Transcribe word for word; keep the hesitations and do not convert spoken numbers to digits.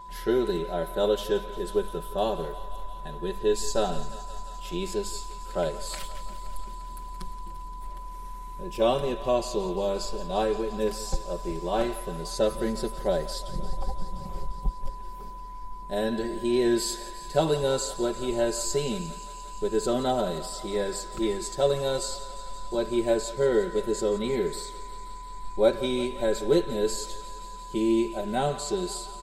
Truly our fellowship is with the Father and with his Son, Jesus Christ. John the Apostle was an eyewitness of the life and the sufferings of Christ. And he is telling us what he has seen with his own eyes. He has, he is telling us what he has heard with his own ears. What he has witnessed, he announces